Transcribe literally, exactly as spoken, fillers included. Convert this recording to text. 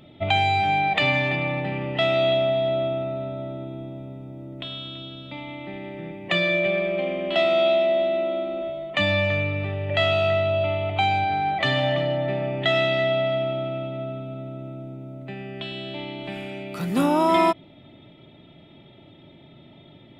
この